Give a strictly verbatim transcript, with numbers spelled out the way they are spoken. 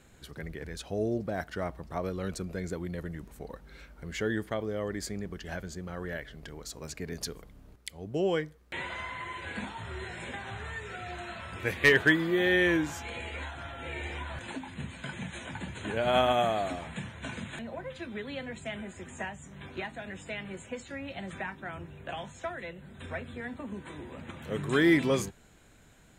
We're going to get his whole backdrop and probably learn some things that we never knew before. I'm sure you've probably already seen it, but you haven't seen my reaction to it, so let's get into it. Oh boy. There he is. Yeah. In order to really understand his success, you have to understand his history and his background that all started right here in Kahuku. Agreed. Let's